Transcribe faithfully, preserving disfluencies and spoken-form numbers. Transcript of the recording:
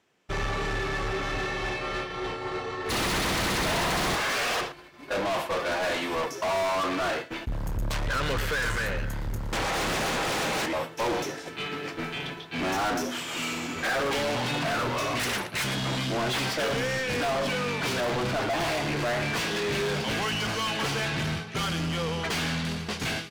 That motherfucker had you up all night. I'm a fat man. A focus. Man, I just Adderall, Adderall. Once you tell me, you know, you know what's coming behind me, right? Yeah. Where you going with that gun in your